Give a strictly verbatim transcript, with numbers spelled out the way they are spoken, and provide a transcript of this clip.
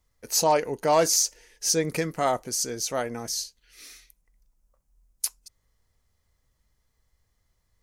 a title, guys. Syncing purposes. Very nice.